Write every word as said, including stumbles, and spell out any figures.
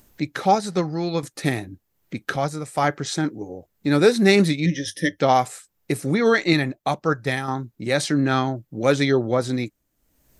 because of the rule of ten, because of the five percent rule, you know, those names that you just ticked off, if we were in an up or down, yes or no, was he or wasn't he,